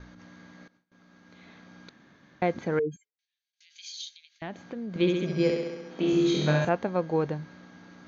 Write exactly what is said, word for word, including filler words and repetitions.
Это Racing в две тысячи девятнадцатом — двести две тысячи двадцатого года.